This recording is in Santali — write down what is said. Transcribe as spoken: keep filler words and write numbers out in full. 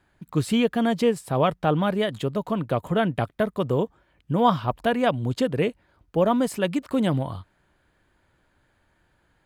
ᱠᱩᱥᱤ ᱟᱠᱟᱱᱟ ᱡᱮ ᱥᱟᱣᱟᱨ ᱛᱟᱞᱢᱟ ᱨᱮᱭᱟᱜ ᱡᱚᱛᱚᱠᱷᱚᱱ ᱜᱟᱹᱠᱷᱩᱲᱟᱱ ᱰᱟᱠᱛᱟᱨ ᱠᱚᱫᱚ ᱱᱚᱶᱟ ᱦᱟᱯᱛᱟ ᱨᱮᱭᱟᱜ ᱢᱩᱪᱟᱹᱫ ᱨᱮ ᱯᱚᱨᱟᱢᱮᱥ ᱞᱟᱹᱜᱤᱫ ᱠᱚ ᱧᱟᱢᱚᱜᱼᱟ ᱾